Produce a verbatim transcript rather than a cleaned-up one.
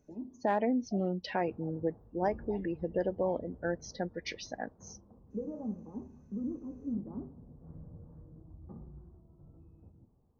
Saturn's moon Titan would likely be habitable in Earth's temperature sense.